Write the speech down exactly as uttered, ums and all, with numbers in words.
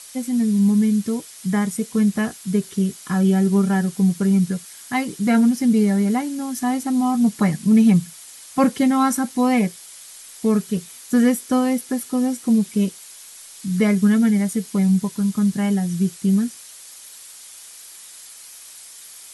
en algún momento darse cuenta de que había algo raro, como por ejemplo, ay, veámonos en video y él, ay, no, sabes, amor, no puedo. Un ejemplo, ¿por qué no vas a poder? ¿Por qué? Entonces, todas estas cosas como que de alguna manera se fue un poco en contra de las víctimas.